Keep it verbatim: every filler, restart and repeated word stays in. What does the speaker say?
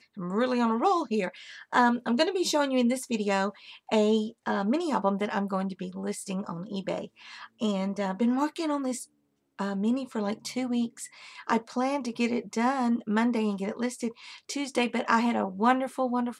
I'm really on a roll here. Um, I'm going to be showing you in this video a, a mini album that I'm going to be listing on eBay. And I've uh, been working on this uh, mini for like two weeks. I planned to get it done Monday and get it listed Tuesday, but I had a wonderful, wonderful